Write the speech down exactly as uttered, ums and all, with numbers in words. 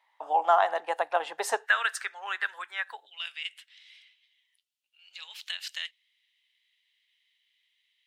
volná energie a tak dále, že by se teoreticky mohlo lidem hodně jako ulevit, jo, v té, v té